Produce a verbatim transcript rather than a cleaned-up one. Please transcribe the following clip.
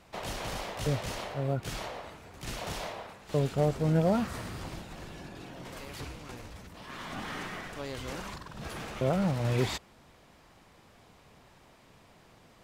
Oke, lewat. Tuh, kalau punya kalah. Oh ya, nice.